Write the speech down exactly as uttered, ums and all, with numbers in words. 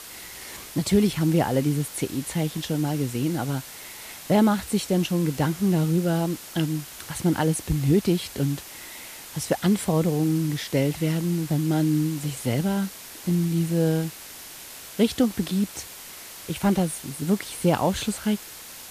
Natürlich haben wir alle dieses C E-Zeichen schon mal gesehen, aber wer macht sich denn schon Gedanken darüber, ähm, was man alles benötigt und was für Anforderungen gestellt werden, wenn man sich selber in diese Richtung begibt? Ich fand das wirklich sehr aufschlussreich.